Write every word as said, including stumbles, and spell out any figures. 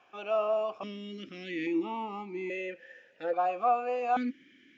Aracham Chayei Lamim Hagayvavean